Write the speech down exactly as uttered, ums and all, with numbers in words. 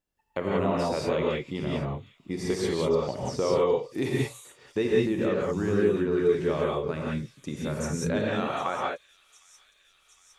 everyone else had like, you know, these six or less points. So they, they did a really, really good job of playing defense. And, and I,